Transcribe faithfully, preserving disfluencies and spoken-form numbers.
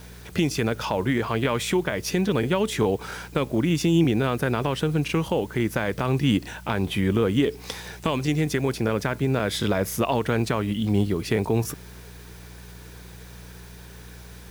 并且呢，考虑哈要修改签证的要求，那鼓励新移民呢，在拿到身份之后，可以在当地安居乐业。那我们今天节目请到的嘉宾呢，是来自澳专教育移民有限公司。